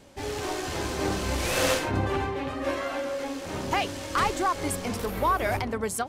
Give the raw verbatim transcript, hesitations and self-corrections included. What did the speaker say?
Hey, I dropped this into the water and the result